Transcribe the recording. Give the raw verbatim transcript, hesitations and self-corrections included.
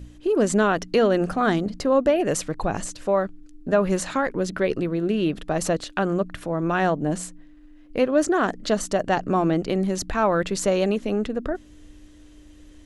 He was not ill-inclined to obey this request, for, though his heart was greatly relieved by such unlooked-for mildness, it was not just at that moment in his power to say anything to the purpose.